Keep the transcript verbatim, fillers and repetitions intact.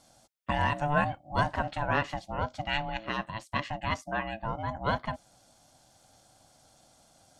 Hello everyone, welcome to Rasha's World. Today we have a special guest, Mario Goldman. Welcome.